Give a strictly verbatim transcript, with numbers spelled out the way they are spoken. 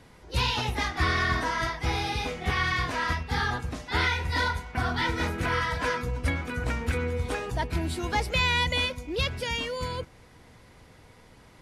Tatusiu, weźmiemy miecze i łuk.